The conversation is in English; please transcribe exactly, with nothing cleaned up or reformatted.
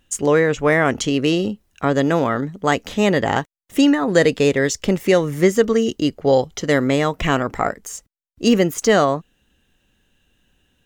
lawyers wear on T V are the norm, like Canada, female litigators can feel visibly equal to their male counterparts. Even still,